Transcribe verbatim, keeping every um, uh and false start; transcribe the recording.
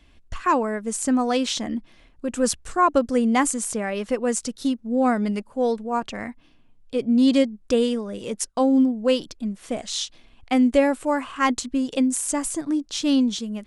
power of assimilation, which was probably necessary if it was to keep warm in the cold water. It needed daily its own weight in fish, and therefore had to be incessantly changing its